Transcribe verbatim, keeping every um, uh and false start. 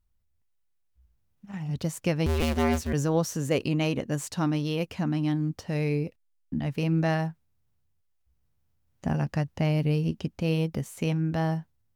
No, just giving you those resources that you need at this time of year coming into November, Talaka te Rehikite, December,